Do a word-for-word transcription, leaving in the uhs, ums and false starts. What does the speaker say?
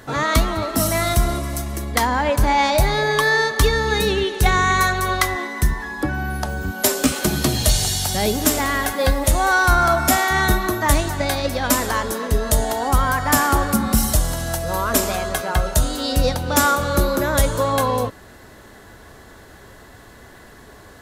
ăn năn lời thề ước dưới trăng. Tình là tình cô đơn tay tê do lạnh mùa đông, ngọn đèn cầu chiếc bóng nơi cô